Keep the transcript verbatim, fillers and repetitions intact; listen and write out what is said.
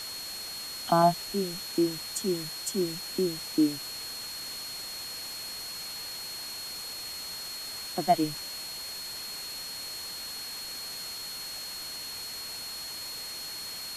R E B T T E E. Betty.